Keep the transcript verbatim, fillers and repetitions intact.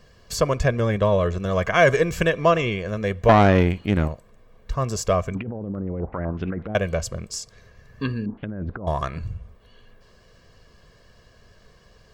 someone ten million dollars and they're like, I have infinite money, and then they buy, you know, tons of stuff and give all their money away to friends and make bad investments, mm-hmm. and then it's gone.